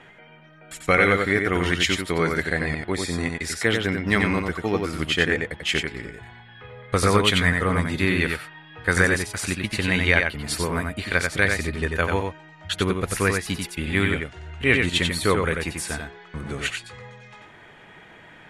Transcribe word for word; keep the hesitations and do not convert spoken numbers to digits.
В порывах ветра уже чувствовалось дыхание осени, и с каждым днем ноты холода звучали отчетливее. Позолоченные кроны деревьев казались ослепительно яркими, словно их раскрасили для того, чтобы подсластить пилюлю, прежде чем все обратится в дождь.